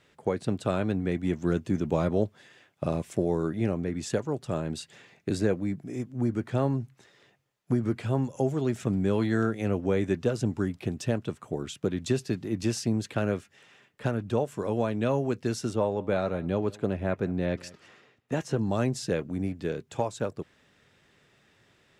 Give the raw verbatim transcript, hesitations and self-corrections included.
quite some time and maybe have read through the Bible uh, for, you know, maybe several times, is that we we become we become overly familiar in a way that doesn't breed contempt, of course, but it just it, it just seems kind of kind of dull for, oh, I know what this is all about. I know what's going to happen next. That's a mindset we need to toss out the